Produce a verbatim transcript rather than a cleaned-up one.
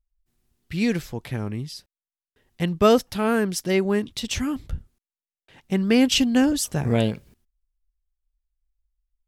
beautiful counties, and both times they went to Trump. And Manchin knows that. Right.